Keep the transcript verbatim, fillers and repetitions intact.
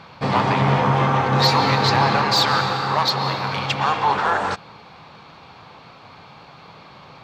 Nothing. Silk and sad uncertain, rustling of each purple curtain.